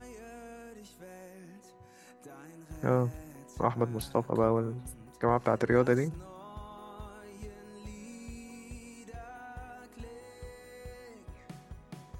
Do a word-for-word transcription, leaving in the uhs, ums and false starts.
اه، واحمد مصطفى بقى والجماعه بتاعت الرياضه دي.